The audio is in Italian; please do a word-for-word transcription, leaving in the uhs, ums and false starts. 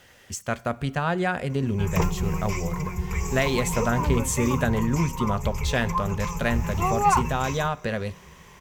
di Startup Italia e dell'Univenture Award. Lei è stata anche inserita nell'ultima top cento under trenta di Forza Italia per aver